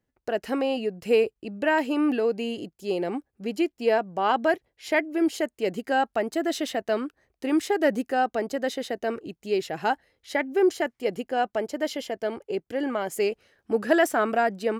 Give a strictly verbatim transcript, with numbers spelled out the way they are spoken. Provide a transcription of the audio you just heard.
प्रथमे युद्धे इब्राहिम् लोदी इत्येनं विजित्य बाबर् षड्विंशत्यधिक पञ्चदशशतं त्रिंशदधिक पञ्चदशशतं इत्येषः षड्विंशत्यधिक पञ्चदशशतं एप्रिल् मासे मुघलसाम्राज्यं